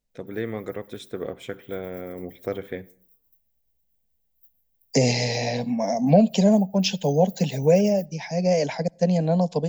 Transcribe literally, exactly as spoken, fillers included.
طب ليه ما جربتش تبقى بشكل محترف يعني؟ آه، م- ممكن انا ما اكونش طورت الهوايه دي حاجه. الحاجه التانيه ان انا طبيعتي